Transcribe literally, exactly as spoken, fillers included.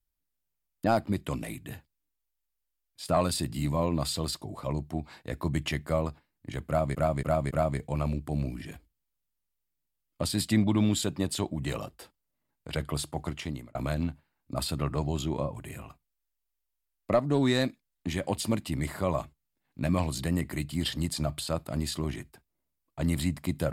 Nějak mi to nejde. Stále se díval na selskou chalupu, jako by čekal, že právě, právě, právě, právě ona mu pomůže. Asi s tím budu muset něco udělat, řekl s pokrčením ramen, nasedl do vozu a odjel. Pravdou je, že od smrti Michala nemohl Zdeněk Rytíř nic napsat ani složit, ani vzít kytaru.